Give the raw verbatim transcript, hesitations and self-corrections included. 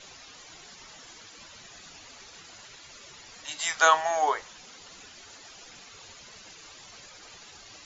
Иди домой.